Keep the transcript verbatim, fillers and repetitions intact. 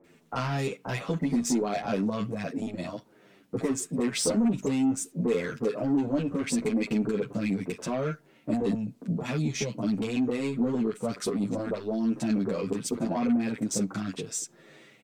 I, I hope you can see why I love that email, because there's so many things there that only one person can make him good at playing the guitar, and then how you show up on game day really reflects what you've learned a long time ago, that it's become automatic and subconscious.